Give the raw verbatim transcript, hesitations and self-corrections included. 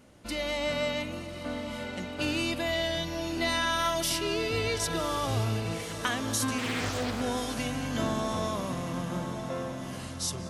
Day, and even now she's gone, I'm still holding on. So